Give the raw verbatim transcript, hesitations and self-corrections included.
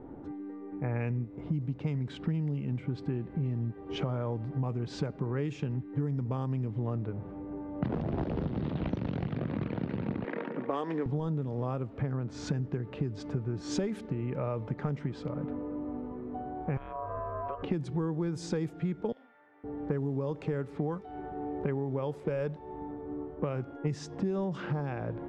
And he became extremely interested in child-mother separation during the bombing of London. The bombing of London, a lot of parents sent their kids to the safety of the countryside. And kids were with safe people. They were well cared for. They were well fed. But they still had